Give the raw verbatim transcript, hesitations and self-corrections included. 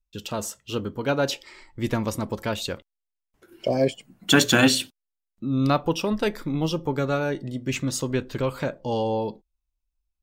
Czas, żeby pogadać. Witam Was na podcaście. Cześć. Cześć, cześć. Na początek może pogadalibyśmy sobie trochę o